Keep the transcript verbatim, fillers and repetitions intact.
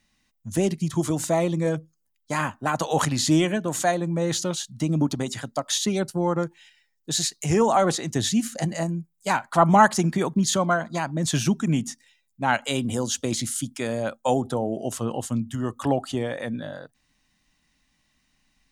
weet ik niet hoeveel veilingen ja, laten organiseren door veilingmeesters. Dingen moeten een beetje getaxeerd worden. Dus het is heel arbeidsintensief. En, en ja, qua marketing kun je ook niet zomaar... Ja, mensen zoeken niet naar één heel specifieke auto of een, of een duur klokje. En uh,